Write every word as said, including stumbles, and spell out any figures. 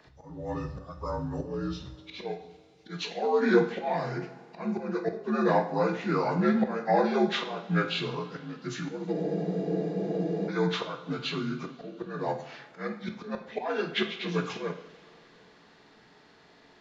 unwanted background noise. So it's already applied. I'm going to open it up right here. I'm in my audio track mixer, and if you go to the audio track mixer, you can open it up, and you can apply it just to the clip.